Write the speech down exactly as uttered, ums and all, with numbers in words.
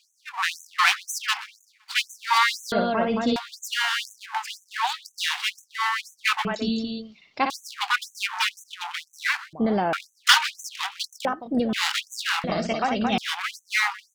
Qua đây chiên. Qua đây chiên cắt nên là lắm nhưng nó sẽ có những nhà